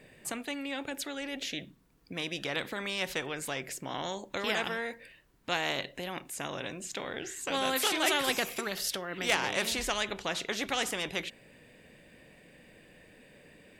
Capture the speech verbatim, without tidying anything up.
something Neopets related, she'd maybe get it for me if it was like small or whatever. Yeah. But they don't sell it in stores. So well, if she was like, at like a thrift store, maybe. Yeah, if she saw like a plushie, or she'd probably send me a picture.